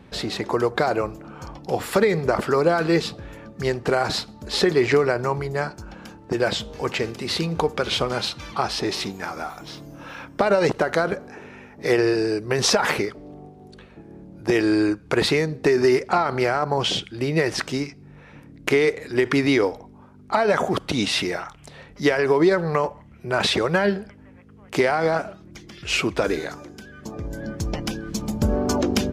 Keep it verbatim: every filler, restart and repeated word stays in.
y se colocaron ofrendas florales mientras se leyó la nómina de las ochenta y cinco personas asesinadas. Para destacar el mensaje del presidente de AMIA, Amos Linetsky, que le pidió a la justicia y al gobierno nacional que haga su tarea.